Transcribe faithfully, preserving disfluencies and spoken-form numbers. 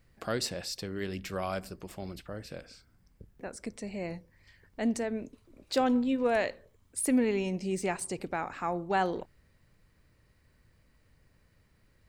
process to really drive the performance process. That's good to hear. And um, John, you were similarly enthusiastic about how well